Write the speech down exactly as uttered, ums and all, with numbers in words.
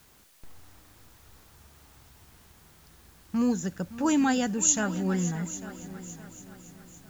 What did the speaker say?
музыка пой моя душа вольно.